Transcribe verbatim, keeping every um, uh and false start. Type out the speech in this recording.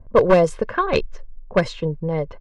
"But where's the kite?" questioned Ned.